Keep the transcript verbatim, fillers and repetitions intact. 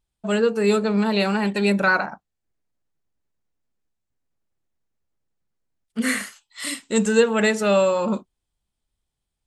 Por eso te digo que a mí me salía una gente bien rara. Entonces, por eso,